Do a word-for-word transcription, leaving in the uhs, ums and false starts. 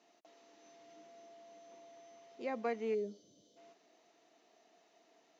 я болею